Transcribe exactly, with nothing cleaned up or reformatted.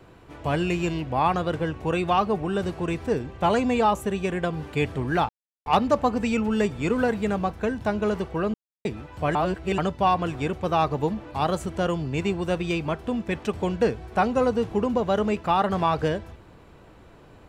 பள்ளியில் மாணவர்கள் குறைவாக உள்ளது குறித்து தலைமை ஆசிரியரிடம் கேட்டுள்ளார். அந்த பகுதியில் உள்ள இருளர் இன மக்கள் தங்களது குழந்தைகளை பள்ளியில் அனுப்பாமல் இருப்பதாகவும் அரசு தரும் நிதி உதவியை மட்டும் பெற்றுக்கொண்டு தங்களது குடும்ப வறுமை காரணமாக